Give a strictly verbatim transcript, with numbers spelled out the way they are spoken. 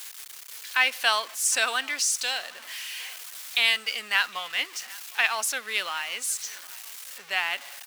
I felt so understood. And in that moment, I also realized that